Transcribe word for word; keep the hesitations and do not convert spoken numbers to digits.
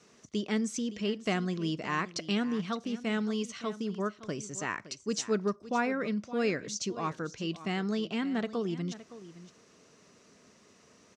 the N C Paid Family Leave Act, and the Healthy Families, Healthy Workplaces Act, which would require employers to offer paid family and medical leave insurance.